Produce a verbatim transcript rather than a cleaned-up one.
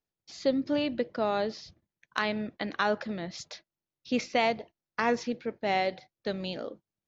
"Simply because I'm an alchemist," he said as he prepared the meal.